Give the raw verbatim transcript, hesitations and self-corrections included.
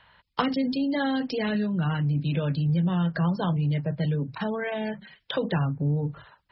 အာဂျင်တီးနားတရားရုံးကနေပြီးတော့ဒီမြန်မာခေါင်းဆောင်တွေနဲ့ပတ်သက်လို့ဖမ်းဝရမ်းထုတ်တာကို